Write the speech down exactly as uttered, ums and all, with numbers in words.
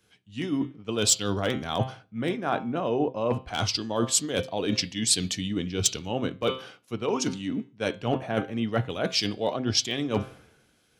You, the listener right now, may not know of Pastor Mark Smith. I'll introduce him to you in just a moment. But for those of you that don't have any recollection or understanding of